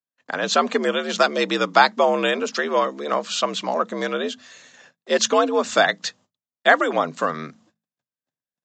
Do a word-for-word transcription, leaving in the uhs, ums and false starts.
And in some communities, that may be the backbone industry, or, you know, some smaller communities. It's going to affect everyone from